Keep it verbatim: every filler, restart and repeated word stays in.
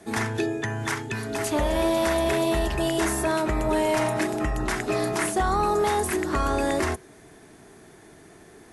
Take me somewhere so mispolite.